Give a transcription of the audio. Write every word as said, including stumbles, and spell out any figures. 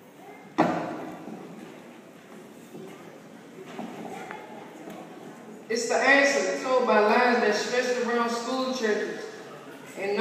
It's the answer told by lines that stretched around school churches. And